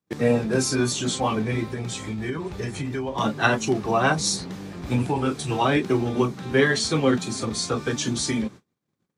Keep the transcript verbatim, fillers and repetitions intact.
And this is just one of many things you can do. If you do it on actual glass and hold it to the light, it will look very similar to some stuff that you've seen